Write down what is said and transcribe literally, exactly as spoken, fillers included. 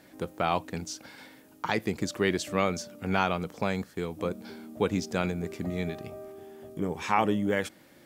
The Falcons, I think his greatest runs are not on the playing field, but what he's done in the community. You know, how do you actually